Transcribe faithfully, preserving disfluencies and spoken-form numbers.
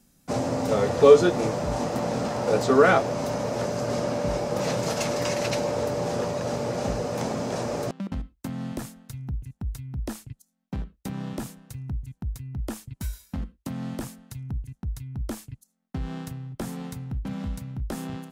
Uh, close it, and that's a wrap.